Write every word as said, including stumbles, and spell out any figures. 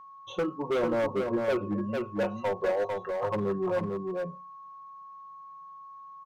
Seul gouverneur des États-Unis d'ascendance arménienne.